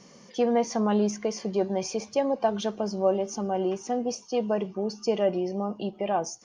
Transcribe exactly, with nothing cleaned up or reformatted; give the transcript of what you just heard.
Эффективность сомалийской судебной системы также позволит сомалийцам вести борьбу с терроризмом и пиратством.